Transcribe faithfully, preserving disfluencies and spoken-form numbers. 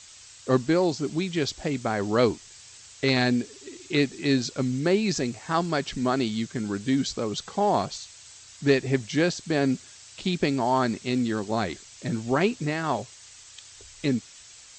are bills that we just pay by rote. And it is amazing how much money you can reduce those costs that have just been keeping on in your life. And right now, in